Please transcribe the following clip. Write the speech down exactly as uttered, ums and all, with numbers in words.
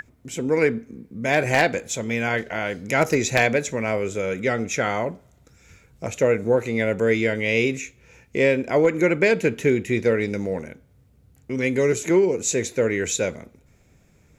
some really bad habits. I mean, I, I got these habits when I was a young child. I started working at a very young age, and I wouldn't go to bed till two, two thirty in the morning, and then go to school at six thirty or seven.